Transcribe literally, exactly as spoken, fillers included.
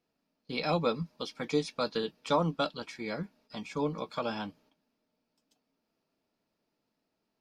The album was produced by the John Butler Trio and Shawn O'Callaghan.